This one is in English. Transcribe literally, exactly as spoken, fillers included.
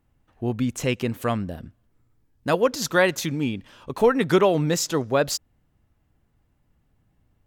will be taken from them. Now, what does gratitude mean? According to good old Mister Webster,